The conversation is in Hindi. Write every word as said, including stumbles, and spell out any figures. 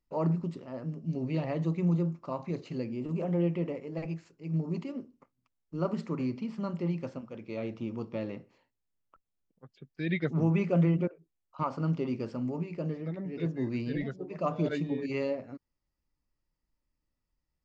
और भी कुछ मूवियाँ हैं जो कि मुझे काफी अच्छी लगी है, जो कि अंडररेटेड है। लाइक एक, एक मूवी थी, लव स्टोरी थी, सनम तेरी कसम करके आई थी बहुत पहले। अच्छा, तेरी वो कसम। भी एक अंडररेटेड। हाँ, सनम तेरी कसम, वो भी एक सनम अंडररेटेड तेरी मूवी ही तेरी है, वो कसम, भी काफी यार अच्छी ये मूवी है।